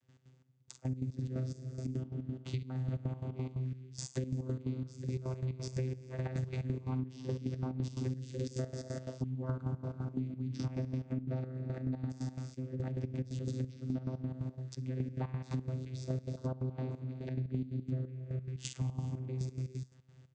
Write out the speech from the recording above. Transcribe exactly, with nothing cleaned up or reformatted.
I need to just keep my head on, stay working, stay fighting, stay fast. We do understand, we understand, we work on the hobby, we try to make it better, and I feel like it's just instrumental to get it back. And like you said, the club life, we gotta be very, very strong, basically.